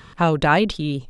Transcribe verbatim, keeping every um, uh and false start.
How died he?